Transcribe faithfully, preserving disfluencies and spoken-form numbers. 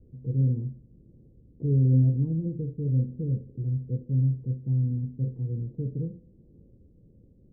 Creemos que normalmente suelen ser las personas que están más cerca de nosotros